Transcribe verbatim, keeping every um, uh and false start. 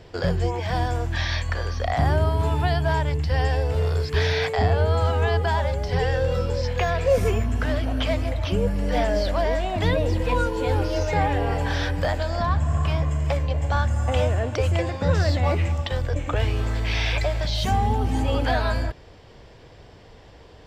living hell, 'cause everybody tells, everybody tells. Got a secret, can you keep it? Swear this one will sell. Better lock it in your pocket, taking this one to the grave. If I show you, then